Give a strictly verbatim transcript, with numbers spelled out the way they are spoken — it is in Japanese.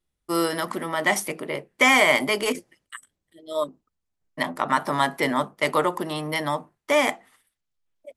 の車出してくれて、で、ゲストの、なんかまとまって乗って、ご、ろくにんで乗って、